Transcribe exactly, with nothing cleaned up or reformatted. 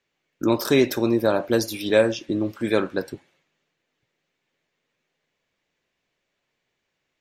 L'entrée est tournée vers la place du village et non plus vers le plateau.